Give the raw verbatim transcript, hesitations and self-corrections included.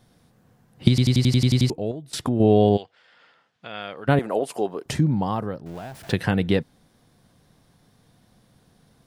He's, he's, he's, he's old school, uh, or not even old school, but too moderate left to kind of get